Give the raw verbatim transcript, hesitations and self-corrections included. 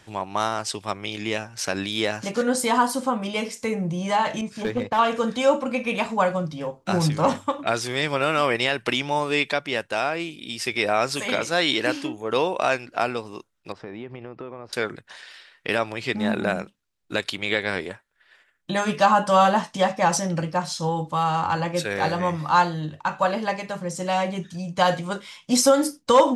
su mamá, su familia, Le salías. conocías a su familia extendida y si es que Sí. estaba ahí contigo porque quería jugar contigo. Así Punto. mismo. Así mismo, no, no, venía el primo de Capiatá y, y se quedaba en su Sí. casa y era tu bro a, a los, no sé, diez minutos de conocerle. Era muy genial la, Ujú. la química que había. Le ubicas a todas las tías que hacen rica sopa, a la Sí. que, a la mam- al, a cuál es la que te ofrece la galletita, tipo, y son todos